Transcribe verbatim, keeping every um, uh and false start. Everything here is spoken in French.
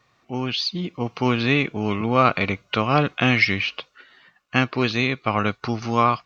Aussi opposé aux lois électorales injustes, imposées par le pouvoir